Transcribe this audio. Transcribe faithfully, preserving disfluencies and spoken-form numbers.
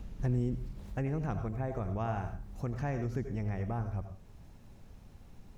อันนี้อันนี้ต้องถามคนไข้ก่อนว่าคนไข้รู้สึกยังไงบ้างครับ